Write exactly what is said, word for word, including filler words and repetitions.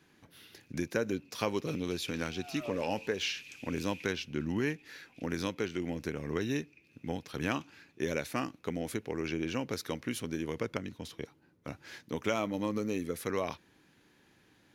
des tas de travaux de rénovation énergétique, on leur empêche, on les empêche de louer, on les empêche d'augmenter leur loyer. Bon, très bien. Et à la fin, comment on fait pour loger les gens ? Parce qu'en plus, on ne délivre pas de permis de construire. Voilà. Donc là, à un moment donné, il va falloir